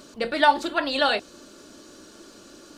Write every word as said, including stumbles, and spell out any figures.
เดี๋ยวไปลองชุดวันนี้เลย